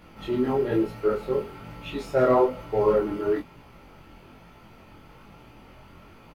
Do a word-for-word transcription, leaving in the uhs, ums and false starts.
Cappuccino and espresso, she settled for an Americano.